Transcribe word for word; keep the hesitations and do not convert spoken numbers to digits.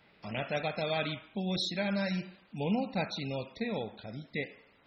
あなた方は律法を知らない者たちの手を借りて、